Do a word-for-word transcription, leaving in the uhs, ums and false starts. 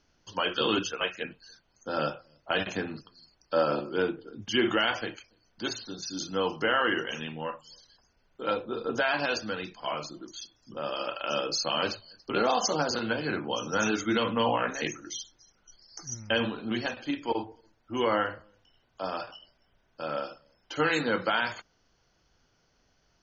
my village, and I can uh, I can uh, uh, geographic distance is no barrier anymore. Uh, that has many positive uh, uh, sides, but it also has a negative one. And that is, we don't know our neighbors, mm. and we have people who are uh, uh, turning their back